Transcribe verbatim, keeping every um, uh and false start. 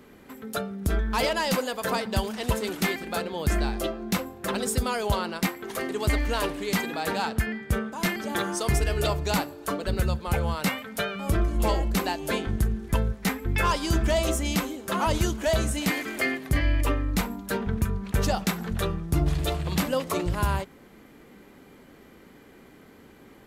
I and I will never fight down anything created by the Most High. And you see marijuana, it was a plan created by God. Some say them love God, but them don't love marijuana. How could that be? Are you crazy? Are you crazy? Chuck, I'm floating high.